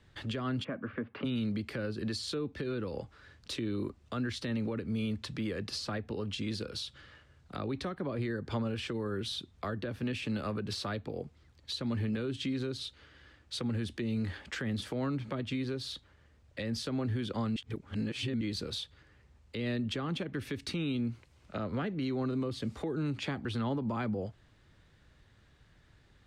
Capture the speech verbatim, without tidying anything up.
John chapter fifteen, because it is so pivotal to understanding what it means to be a disciple of Jesus. Uh, we talk about here at Palmetto Shores our definition of a disciple, someone who knows Jesus, someone who's being transformed by Jesus, and someone who's on Jesus. And John chapter fifteen uh, might be one of the most important chapters in all the Bible.